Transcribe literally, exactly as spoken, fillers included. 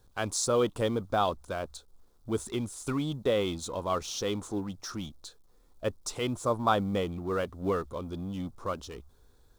And so it came about that, within three days of our shameful retreat, a tenth of my men were at work on the new project.